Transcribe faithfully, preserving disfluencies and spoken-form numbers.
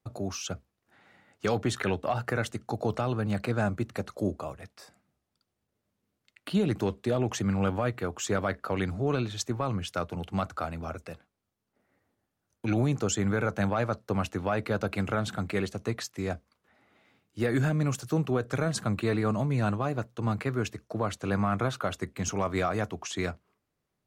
kuussa ja opiskellut ahkerasti koko talven ja kevään pitkät kuukaudet. Kieli tuotti aluksi minulle vaikeuksia, vaikka olin huolellisesti valmistautunut matkaani varten. Luin tosin verraten vaivattomasti vaikeatakin ranskankielistä tekstiä, ja yhä minusta tuntuu, että ranskan kieli on omiaan vaivattoman kevyesti kuvastelemaan raskaastikin sulavia ajatuksia,